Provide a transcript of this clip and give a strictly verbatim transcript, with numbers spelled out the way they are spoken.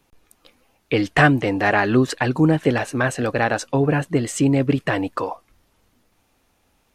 El tándem dará a luz algunas de las más logradas obras del cine británico.